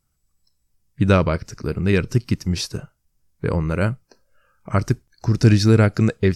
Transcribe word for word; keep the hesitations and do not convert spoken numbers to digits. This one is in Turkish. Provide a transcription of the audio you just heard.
Bir daha baktıklarında yaratık gitmişti ve onlara artık kurtarıcıları hakkında